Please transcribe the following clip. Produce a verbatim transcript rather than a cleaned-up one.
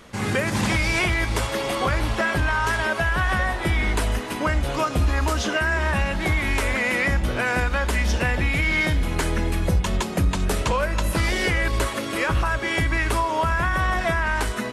بتجيب وانت اللي على بالي، وان كنت مش غالي يبقى مفيش غاليين، وتسيب يا حبيبي